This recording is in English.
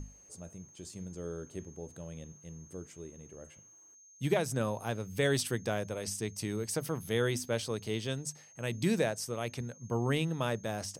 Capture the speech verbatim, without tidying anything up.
And I think just humans are capable of going in, in virtually any direction. You guys know I have a very strict diet that I stick to, except for very special occasions. And I do that so that I can bring my best